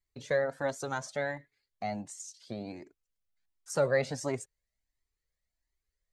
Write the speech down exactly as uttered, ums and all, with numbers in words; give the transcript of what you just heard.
teacher for a semester, and he so graciously